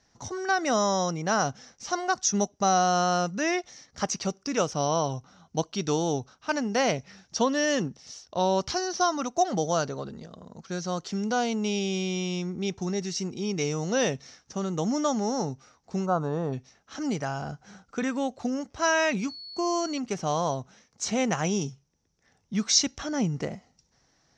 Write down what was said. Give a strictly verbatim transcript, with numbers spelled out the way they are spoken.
컵라면이나 삼각주먹밥을 같이 곁들여서 먹기도 하는데 저는 어, 탄수화물을 꼭 먹어야 되거든요. 그래서 김다희님이 보내주신 이 내용을 저는 너무너무 공감을 합니다. 그리고 공팔육구님께서 제 나이 육십일인데